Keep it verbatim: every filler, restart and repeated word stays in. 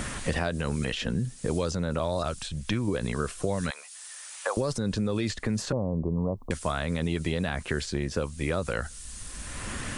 It had no mission. It wasn't at all out to do any reforming. It wasn't in the least concerned in rectifying any of the inaccuracies of the other.